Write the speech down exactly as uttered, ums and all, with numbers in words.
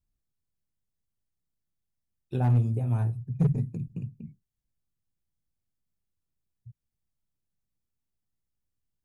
Lamine Yamal.